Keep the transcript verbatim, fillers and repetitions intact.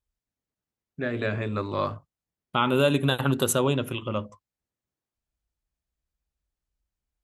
لا إله إلا الله. معنى ذلك نحن تساوينا في الغلط.